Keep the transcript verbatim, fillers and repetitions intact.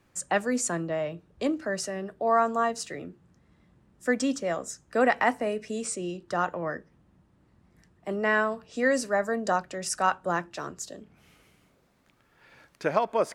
every Sunday, in person or on live stream. For details, go to f a p c dot org. And now, here is Reverend Doctor Scott Black Johnston. To help us